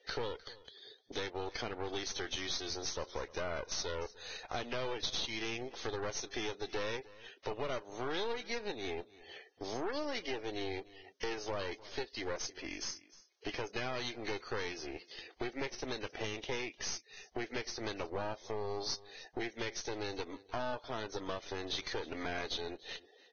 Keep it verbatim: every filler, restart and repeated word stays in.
cook, they will kind of release their juices and stuff like that. So I know it's cheating for the recipe of the day, but what I've really given you, really given you, is like fifty recipes. Because now you can go crazy. We've mixed them into pancakes. We've mixed them into waffles. We've mixed them into all kinds of muffins you couldn't imagine.